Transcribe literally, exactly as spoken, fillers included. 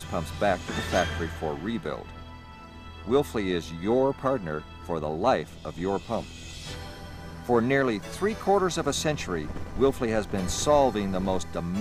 pumps back to the factory for rebuild. Wilfley is your partner for the life of your pump. For nearly three quarters of a century, Wilfley has been solving the most demanding